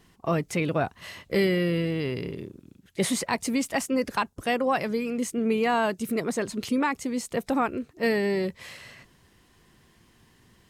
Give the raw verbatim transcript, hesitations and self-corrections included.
og et talerør. Øh, jeg synes, aktivist er sådan et ret bredt ord. Jeg vil egentlig sådan mere definere mig selv som klimaaktivist efterhånden. Øh,